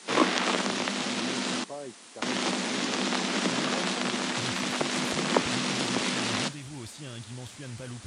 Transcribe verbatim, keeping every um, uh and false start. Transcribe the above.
Rendez-vous aussi, hein, qui mentionne pas louper.